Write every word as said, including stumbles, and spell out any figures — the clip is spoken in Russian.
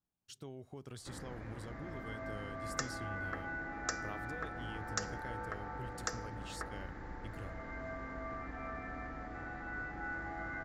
Что уход Ростислава Мурзагулова — это действительно правда, и это не какая-то политтехнологическая игра.